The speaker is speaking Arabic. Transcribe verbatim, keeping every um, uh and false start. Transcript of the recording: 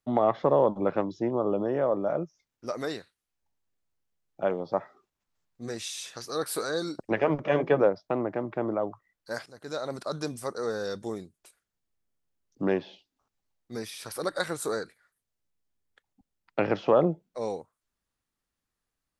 هم عشرة ولا خمسين ولا مية ولا ألف؟ لا، مية. أيوة صح. مش هسألك سؤال. احنا كام كام كده؟ استنى، كام كام الأول؟ احنا كده انا متقدم بفرق آه، بوينت. ماشي. مش هسألك اخر سؤال. آخر سؤال. اه.